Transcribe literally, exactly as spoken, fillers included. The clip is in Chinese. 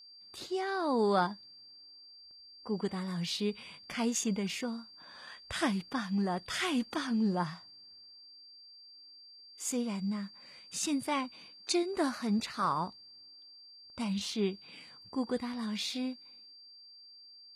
跳啊！咕咕达老师开心地说，太棒了，太棒了！虽然呢，现在真的很吵，但是咕咕达老师